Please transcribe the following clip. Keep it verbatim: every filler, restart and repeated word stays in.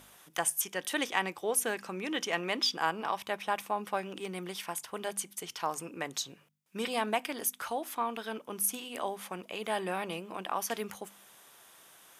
Das zieht natürlich eine große Community an Menschen an. Auf der Plattform folgen ihr nämlich fast hundertsiebzigtausend Menschen. Miriam Meckel ist Co-Founderin und C E O von Ada Learning und außerdem Prof